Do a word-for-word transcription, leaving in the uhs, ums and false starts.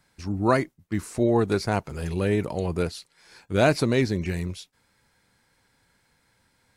right before this happened. They laid all of this. That's amazing, James.